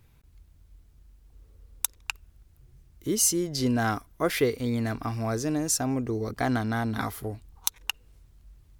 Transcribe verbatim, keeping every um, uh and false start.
E C G na ɔhwɛ enyinam ahoɔdzen nsɛm do wɔ Ghana n'anafo.